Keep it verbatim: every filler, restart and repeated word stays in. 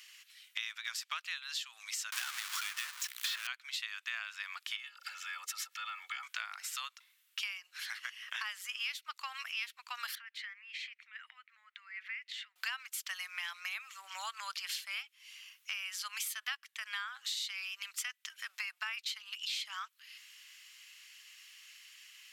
וגם סיפרתי על איזשהו מסעדה מיוחדת, שרק מי שיודע זה מכיר, אז רוצה לספר לנו גם את הסוד? כן, אז יש מקום, יש מקום אחד שאני אישית מאוד מאוד אוהבת, שהוא גם מצטלם מהמם, והוא מאוד מאוד יפה. זו מסעדה קטנה שהיא נמצאת בבית של אישה,